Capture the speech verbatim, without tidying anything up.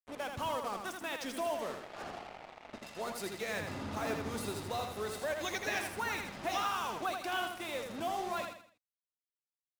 With that powerbomb, this match is over. Once again, Hayabusa's love for his friend. Look at this! Wait! Hey! Wow! Wait, Ganosuke has no right